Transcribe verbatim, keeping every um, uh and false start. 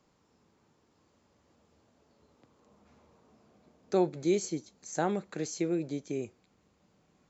топ десять самых красивых детей